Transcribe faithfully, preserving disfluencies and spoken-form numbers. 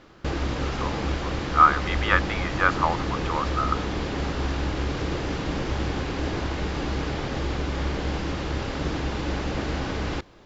So uh, maybe I think it's just household chores lah.